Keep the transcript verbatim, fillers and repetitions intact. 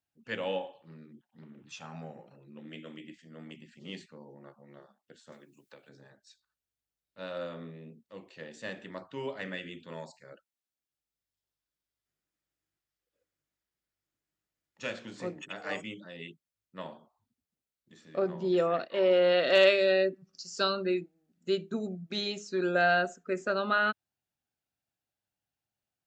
Però, mhmm, mhmm, diciamo non mi non mi defi non mi definisco una una persona di brutta presenza. Ehm, okay, senti, ma tu hai mai vinto un Oscar? Cioè scusa, sì, ha Oddio. hai vin hai no, dici di no, okay. Oddio, e, e ci sono dei, dei dubbi sul- su questa domanda.